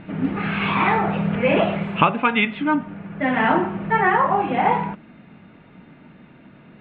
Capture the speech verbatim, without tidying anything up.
What the hell is this? How'd they find your Instagram? Don't know. Don't know. Oh yeah.